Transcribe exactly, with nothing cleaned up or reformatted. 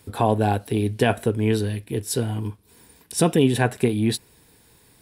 call that the depth of music. It's um, something you just have to get used to.